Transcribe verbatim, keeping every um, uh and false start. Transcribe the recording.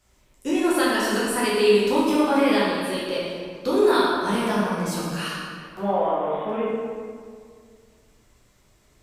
上野さんが所属されている東京バレエ団について、どんなバレエ団なんでしょうか？もうあのそういう